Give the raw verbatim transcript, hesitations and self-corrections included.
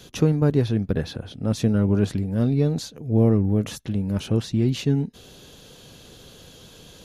Luchó en varias empresas: National Wrestling Alliance, World Wrestling Association,